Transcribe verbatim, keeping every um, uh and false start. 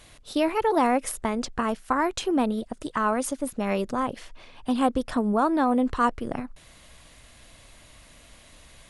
Here had Alaric spent by far too many of the hours of his married life, and had become well known and popular.